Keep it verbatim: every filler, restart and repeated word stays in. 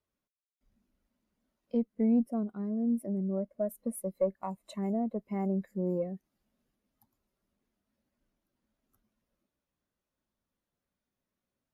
It breeds on islands in the Northwest Pacific off China, Japan, and Korea.